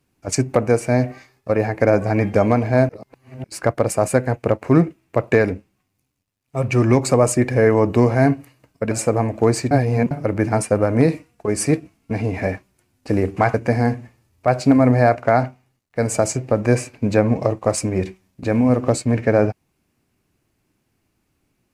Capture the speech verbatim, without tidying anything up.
शासित प्रदेश है और यहाँ की राजधानी दमन है। इसका प्रशासक है प्रफुल्ल पटेल और जो लोकसभा सीट है वो दो है और राज्यसभा में कोई सीट नहीं है और विधानसभा में कोई सीट नहीं है। चलिए पाँच लेते हैं। पाँच नंबर में है आपका केंद्र शासित प्रदेश जम्मू और कश्मीर। जम्मू और कश्मीर के राजधानी